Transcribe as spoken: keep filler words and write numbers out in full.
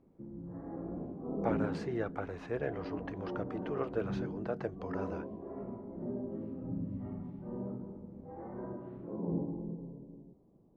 para así aparecer en los últimos capítulos de la segunda temporada.